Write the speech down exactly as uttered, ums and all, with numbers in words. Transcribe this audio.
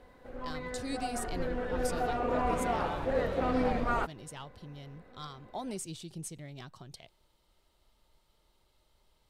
Um, to this, and then also like what is our relevant is our opinion um, on this issue, considering our context.